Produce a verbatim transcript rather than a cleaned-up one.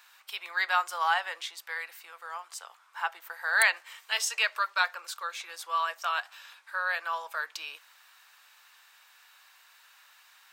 keeping rebounds alive, and she's buried a few of her own, so happy for her. And nice to get Brooke back on the score sheet as well. I thought her and all of our D